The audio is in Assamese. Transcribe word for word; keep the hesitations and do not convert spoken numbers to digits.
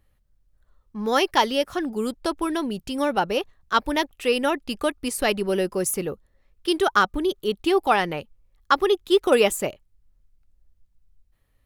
মই কালি এখন গুৰুত্বপূৰ্ণ মিটিঙৰ বাবে আপোনাক ট্ৰেইনৰ টিকট পিছুৱাই দিবলৈ কৈছিলোঁ কিন্তু আপুনি এতিয়াও কৰা নাই। আপুনি কি কৰি আছে?